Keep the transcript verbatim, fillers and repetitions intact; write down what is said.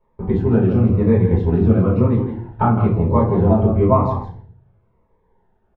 e sulle regioni tirreniche, sulle isole maggiori, anche con qualche isolato più vasto.